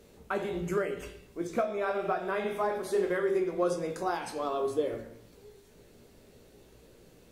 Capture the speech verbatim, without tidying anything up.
I didn't drink, which cut me out of about ninety-five percent of everything that wasn't in class while I was there.